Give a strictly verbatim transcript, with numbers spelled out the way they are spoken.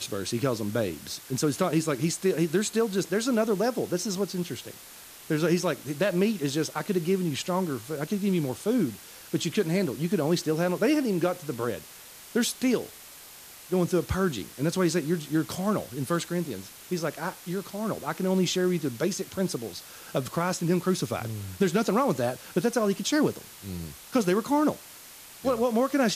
verse, he calls them babes. And so he's talking, he's like, he's still, he, there's still just, there's another level. This is what's interesting. There's, a, he's like, that meat is just, I could have given you stronger, I could have given you more food, but you couldn't handle it. You could only still handle it. They hadn't even got to the bread. They're still going through a purging. And that's why he said, you're, you're carnal in First Corinthians. He's like, I, you're carnal. I can only share with you the basic principles of Christ and him crucified. Mm. There's nothing wrong with that, but that's all he could share with them because mm. they were carnal. Yeah. What, what more can I